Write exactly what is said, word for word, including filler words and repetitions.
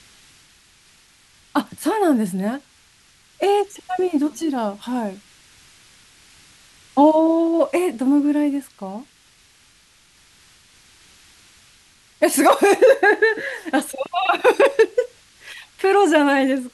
あ、そうなんですね。えー、ちなみにどちら、はい。おー、え、どのぐらいですか？え、すごい。あ、そう。プロじゃないです